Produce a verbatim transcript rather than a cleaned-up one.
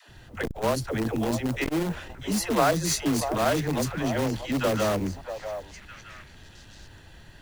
Precoce, também tem um bom desempenho. E silagem, sim, silagem, a nossa região aqui da, da